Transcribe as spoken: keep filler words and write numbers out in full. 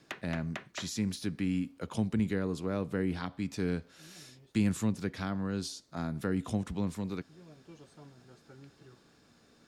Um, she seems to be a company girl as well, very happy to be in front of the cameras and very comfortable in front of the